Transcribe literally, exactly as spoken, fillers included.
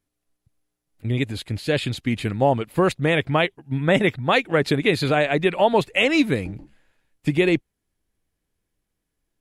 I'm going to get this concession speech in a moment. First, Manic Mike, Manic Mike writes in again. He says, I, I did almost anything to get a